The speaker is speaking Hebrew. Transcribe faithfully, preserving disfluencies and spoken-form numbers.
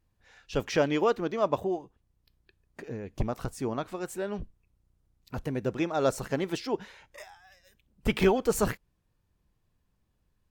עכשיו, כשאני רואה, אתם יודעים, הבחור כמעט חצי עונה כבר אצלנו, אתם מדברים על השחקנים, ושוב, תקראו את השחקנים,